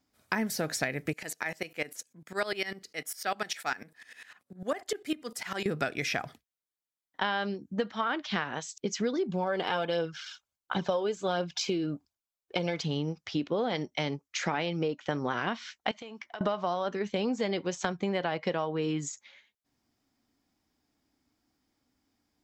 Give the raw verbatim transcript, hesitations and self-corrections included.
I'm so excited because I think it's brilliant. It's so much fun. What do people tell you about your show? Um, the podcast, it's really born out of, I've always loved to entertain people and and try and make them laugh, I think, above all other things. And it was something that I could always